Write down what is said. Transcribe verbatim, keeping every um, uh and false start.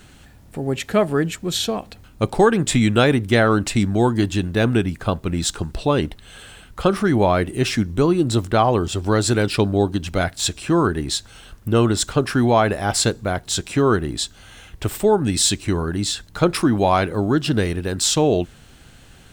for which coverage was sought. According to United Guaranty Mortgage Indemnity Company's complaint, Countrywide issued billions of dollars of residential mortgage-backed securities, known as Countrywide Asset-Backed Securities. To form these securities, Countrywide originated and sold